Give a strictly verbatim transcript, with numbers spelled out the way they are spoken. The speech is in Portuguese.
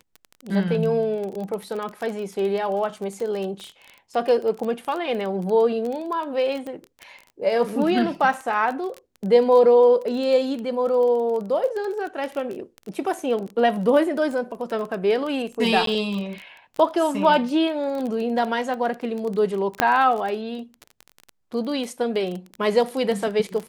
Já hum. tem um, um profissional que faz isso, ele é ótimo, excelente. Só que, como eu te falei, né, eu vou em uma vez... Eu fui ano passado, demorou... E aí demorou dois anos atrás pra mim. Tipo assim, eu levo dois em dois anos pra cortar meu cabelo e cuidar. Sim. Porque eu Sim. vou adiando, ainda mais agora que ele mudou de local, aí tudo isso também. Mas eu fui dessa vez que eu